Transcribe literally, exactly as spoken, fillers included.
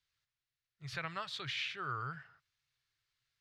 He said, I'm not so sure